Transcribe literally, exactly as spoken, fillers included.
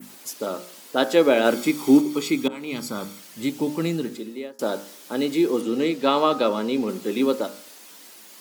आसता ताच्या वेळारची खूब अशीं गाणीं आसात जीं कोंकणीन रचिल्लीं आसात आनी जीं अजुनूय गांवा गांवांनी म्हणटलीं वतात.